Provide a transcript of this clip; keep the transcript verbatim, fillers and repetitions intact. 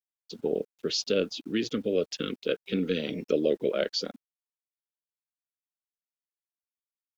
for Stead's reasonable attempt at conveying the local accent.